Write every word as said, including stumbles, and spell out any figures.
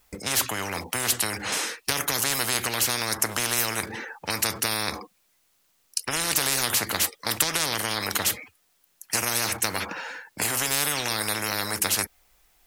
iskujuhlan pystyyn. Jarkko viime viikolla sanoi, että Billy oli, on tota, lyhyt ja lihaksikas, on todella raamikas ja räjähtävä, niin hyvin erilainen lyöjä, mitä se